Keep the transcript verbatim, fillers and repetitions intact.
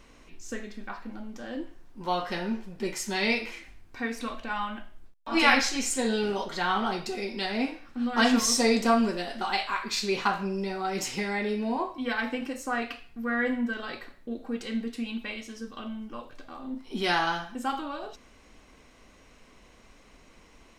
So good to be back in London. Welcome, Big Smoke. Post-lockdown. Are we actually still in lockdown? I don't know. I'm not I'm sure. so done with it that I actually have no idea anymore. Yeah, I think it's like we're in the like awkward in-between phases of unlockdown. Yeah. Is that the word?